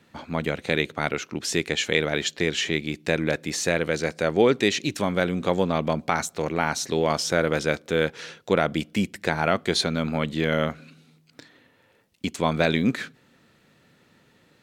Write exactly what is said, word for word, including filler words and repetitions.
a Magyar Kerékpáros Klub Székesfehérvár és térségi területi szervezete volt, és itt van velünk a vonalban Pásztor László, a szervezet korábbi titkára. Köszönöm, hogy itt van velünk.